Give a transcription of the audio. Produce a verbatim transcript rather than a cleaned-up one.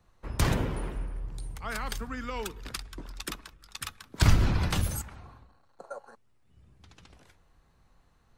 I have to reload.